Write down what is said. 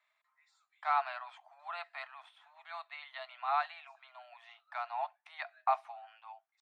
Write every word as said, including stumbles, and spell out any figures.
Camere oscure per lo studio degli animali luminosi, canotti a fondo.